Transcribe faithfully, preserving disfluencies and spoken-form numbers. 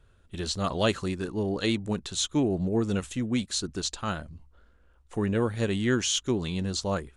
It is not likely that little Abe went to school more than a few weeks at this time, for he never had a year's schooling in his life.